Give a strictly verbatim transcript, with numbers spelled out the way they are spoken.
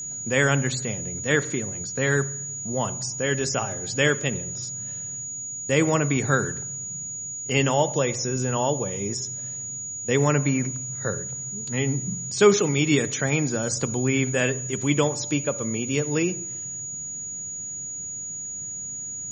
their understanding, their feelings, their wants, their desires, their opinions. They want to be heard in all places, in all ways. They want to be heard. And social media trains us to believe that if we don't speak up immediately,